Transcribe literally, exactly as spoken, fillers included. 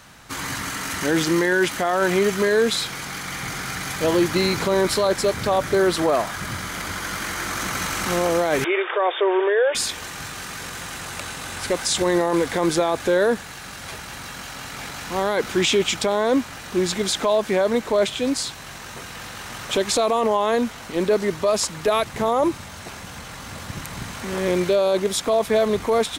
There's the mirrors, power and heated mirrors. L E D clearance lights up top there as well. Alright, heated crossover mirrors. It's got the swing arm that comes out there. Alright, appreciate your time. Please give us a call if you have any questions. Check us out online, N W bus dot com. And uh, give us a call if you have any questions.